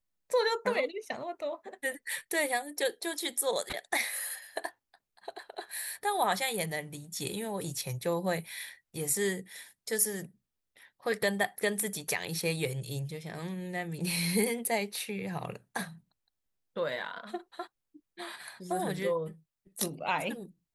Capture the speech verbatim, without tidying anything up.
做就对，然后就想那么多。对，想说就就去做这样。但我好像也能理解，因为我以前就会也是就是会跟大跟自己讲一些原因，就想嗯，那明天再去好了。对啊，就是那我觉得很多阻碍。就是